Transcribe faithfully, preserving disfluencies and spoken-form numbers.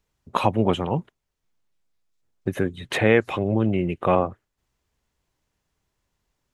가본 거잖아? 그래서 이제 재방문이니까